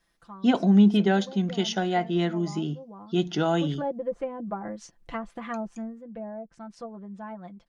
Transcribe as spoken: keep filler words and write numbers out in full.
یه امیدی داشتیم که شاید یه روزی، یه جایی